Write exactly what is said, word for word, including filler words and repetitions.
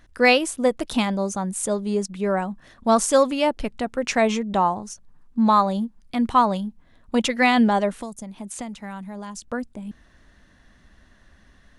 Grace lit the candles on Sylvia's bureau, while Sylvia picked up her treasured dolls, Molly and Polly, which her grandmother Fulton had sent her on her last birthday.